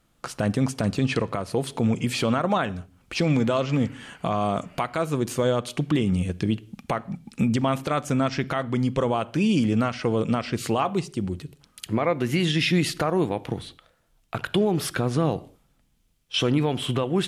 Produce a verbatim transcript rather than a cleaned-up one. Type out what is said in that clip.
Константину Константиновичу Рокоссовскому, и все нормально. Почему мы должны э, показывать свое отступление? Это ведь демонстрация нашей как бы неправоты или нашего, нашей слабости будет. Марат, да здесь же еще есть второй вопрос. А кто вам сказал, что они вам с удовольствием